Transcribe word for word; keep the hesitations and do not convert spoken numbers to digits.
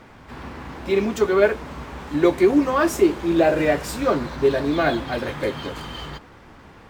tiene mucho que ver lo que uno hace y la reacción del animal al respecto.